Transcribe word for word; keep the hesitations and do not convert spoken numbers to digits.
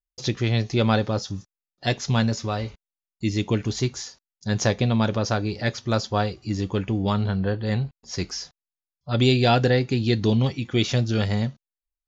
Equation थी हमारे पास x minus Y is equal to six and second हमारे पास आ गई x plus Y is equal to one hundred and six. अब ये याद रहे कि ये दोनों इक्वेशन जो हैं